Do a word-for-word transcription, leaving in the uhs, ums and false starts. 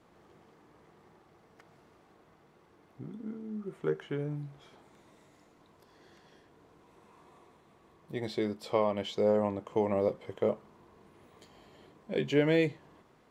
Ooh, reflections. You can see the tarnish there on the corner of that pickup. Hey Jimmy.